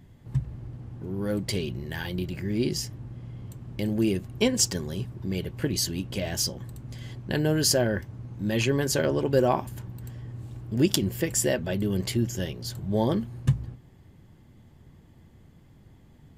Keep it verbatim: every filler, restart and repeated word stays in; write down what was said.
rotate ninety degrees, and we have instantly made a pretty sweet castle. Now notice our measurements are a little bit off. We can fix that by doing two things. One,